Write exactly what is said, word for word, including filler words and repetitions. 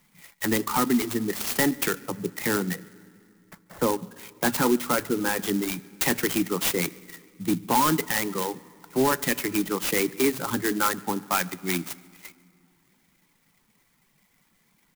And then carbon is in the center of the pyramid. So that's how we try to imagine the tetrahedral shape. The bond angle for a tetrahedral shape is one hundred nine point five degrees.